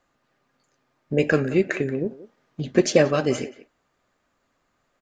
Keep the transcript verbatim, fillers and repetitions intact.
Mais comme vu plus haut, il peut y avoir des échos.